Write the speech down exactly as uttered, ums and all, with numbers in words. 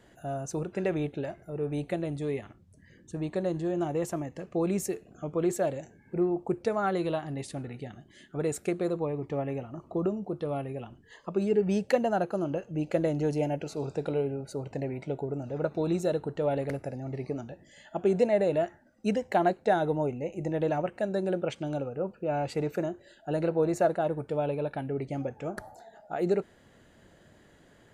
സുഹൃത്തിൻ്റെ വീട്ടിൽ ഒരു വീക്കെൻഡ് എൻജോയ് ചെയ്യാണ്. സോ വീക്കെൻഡ് എൻജോയ് ചെയ്യുന്ന അതേ സമയത്ത് പോലീസ് പോലീസുകാർ ഒരു കുറ്റവാളികളെ അന്വേഷിച്ചുകൊണ്ടിരിക്കുകയാണ്. അവർ എസ്കേപ്പ് ചെയ്ത് പോയ കുറ്റവാളികളാണ്, കൊടും കുറ്റവാളികളാണ്. അപ്പോൾ ഈ ഒരു വീക്കെൻഡ് നടക്കുന്നുണ്ട്. വീക്കെൻഡ് എൻജോയ് ചെയ്യാനായിട്ട് സുഹൃത്തുക്കൾ ഒരു സുഹൃത്തിൻ്റെ വീട്ടിൽ കൂടുന്നുണ്ട്. ഇവിടെ പോലീസുകാർ കുറ്റവാളികളെ തിരഞ്ഞുകൊണ്ടിരിക്കുന്നുണ്ട്. അപ്പോൾ ഇതിനിടയിൽ ഇത് കണക്റ്റ് ആകുമോ ഇല്ലേ, ഇതിനിടയിൽ അവർക്ക് എന്തെങ്കിലും പ്രശ്നങ്ങൾ വരുമോ, ഷെരീഫിന് അല്ലെങ്കിൽ പോലീസുകാർക്ക് ആ ഒരു കുറ്റവാളികളെ കണ്ടുപിടിക്കാൻ പറ്റുമോ, ഇതൊരു